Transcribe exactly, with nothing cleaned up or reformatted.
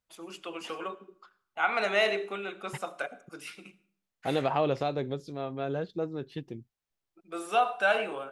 تسووش شغل شغلكم. يا عم انا مالي بكل القصه بتاعتكم دي. انا بحاول اساعدك بس ما ما لهاش لازمه تشتم. بالظبط ايوه.